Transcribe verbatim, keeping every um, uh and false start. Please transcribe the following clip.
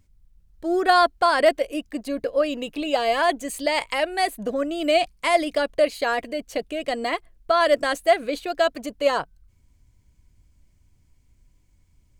पूरा भारत इकजुट होई निकली आया जिसलै ऐम्म.ऐस्स. धोनी ने हेलीकाप्टर शाट दे छक्के कन्नै भारत आस्तै विश्व कप जित्तेआ।